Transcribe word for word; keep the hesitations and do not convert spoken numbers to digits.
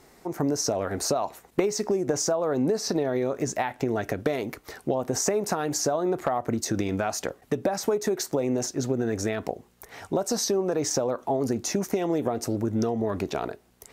from the seller himself. Basically, the seller in this scenario is acting like a bank, while at the same time selling the property to the investor. The best way to explain this is with an example. Let's assume that a seller owns a two-family rental with no mortgage on it.